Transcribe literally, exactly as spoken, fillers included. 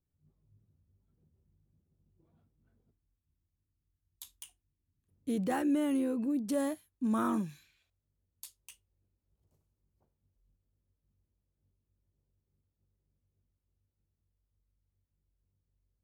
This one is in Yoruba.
Ìdámẹ́rin ogún jẹ́ márùn-ún.